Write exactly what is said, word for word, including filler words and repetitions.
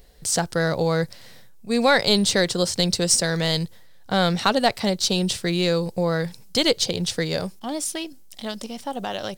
supper, or we weren't in church listening to a sermon. Um, how did that kind of change for you, or did it change for you? Honestly, I don't think I thought about it like